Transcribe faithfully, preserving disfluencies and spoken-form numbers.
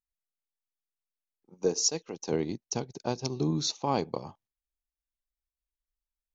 The secretary tugged at a loose fibre.